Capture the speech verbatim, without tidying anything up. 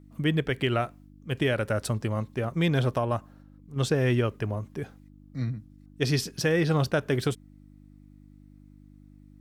Winnipegillä me tiedetään, että se on timanttia. Minnesotalla, no se ei ole timanttia. Mm. Ja siis se ei sano sitä, etteikö se olisi